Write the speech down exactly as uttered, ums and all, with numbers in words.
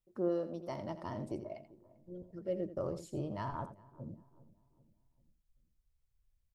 くみたいな感じで食べると美味しいな。